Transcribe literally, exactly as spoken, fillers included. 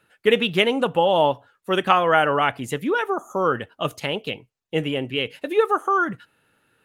going to be getting the ball for the Colorado Rockies. Have you ever heard of tanking in the N B A? Have you ever heard